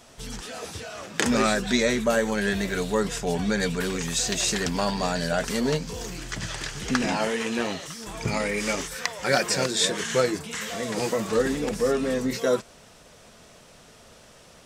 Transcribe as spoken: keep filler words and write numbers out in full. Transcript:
You know how it be, everybody wanted a nigga to work for a minute, but it was just shit in my mind that I, you know what I mean? Nah, I already know. I already know. I got tons of shit to play. I ain't going from Bird. You know, Birdman reached out.